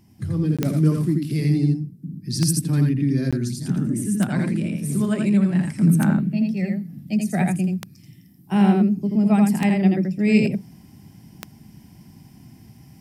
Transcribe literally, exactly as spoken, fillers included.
Comment about Mill Creek Canyon. Is this the time to do that, or is this no, different? This is the R D A, so we'll let you know when that comes up. Thank you. Thanks for asking. Um, we'll move on to item number three.